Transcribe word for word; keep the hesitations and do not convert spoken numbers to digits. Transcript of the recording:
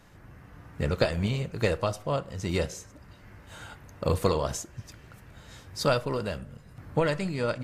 They look at me, look at the passport, and say, yes, oh, follow us. So I followed them. Well, I think you're